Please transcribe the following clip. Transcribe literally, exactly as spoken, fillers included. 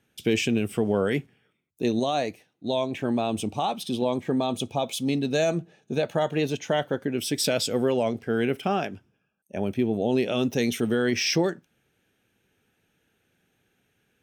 suspicion and for worry. They like long-term moms and pops because long-term moms and pops mean to them that that property has a track record of success over a long period of time. And when people have only owned things for very short